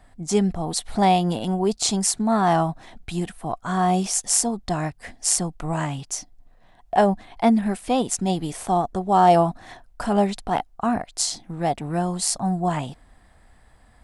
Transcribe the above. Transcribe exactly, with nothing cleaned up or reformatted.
dimples playing in witching smile, beautiful eyes, so dark, so bright. Oh, and her face may be thought the while, colored by art, red rose on white.